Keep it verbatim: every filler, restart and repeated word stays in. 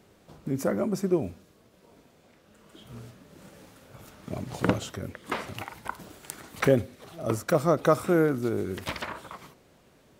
נמצא גם בסידור. גם בחורש, כן. כן, אז ככה, כך זה...